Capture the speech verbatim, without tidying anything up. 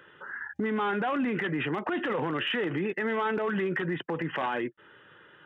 mi manda un link e dice: ma questo lo conoscevi? E mi manda un link di Spotify.